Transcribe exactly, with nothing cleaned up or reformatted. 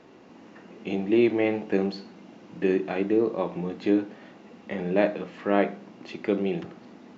in layman's terms the idea of merger and like A Fried Chicken meal